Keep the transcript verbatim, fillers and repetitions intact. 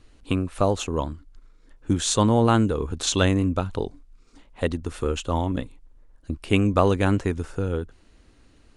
King Falseron, whose son Orlando had slain in battle, headed the first army, and King Ballagante the third.